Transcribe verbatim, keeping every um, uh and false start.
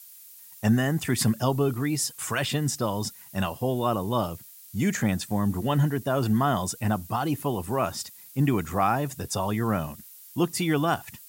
And then through some elbow grease, fresh installs, and a whole lot of love, you transformed one hundred thousand miles and a body full of rust into a drive that's all your own. Look to your left.